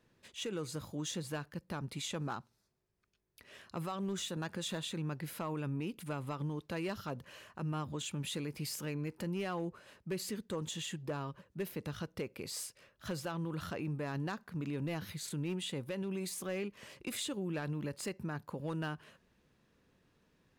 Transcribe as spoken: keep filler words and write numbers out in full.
שלא זכו שזעקתם תשמע. עברנו שנה קשה של מגפה עולמית ועברנו אותה יחד, אמר ראש ממשלת ישראל נתניהו בסרטון ששודר בפתח הטקס. חזרנו לחיים בענק, מיליוני החיסונים שהבאנו לישראל אפשרו לנו לצאת מהקורונה